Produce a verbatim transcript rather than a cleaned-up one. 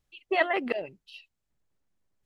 E elegante.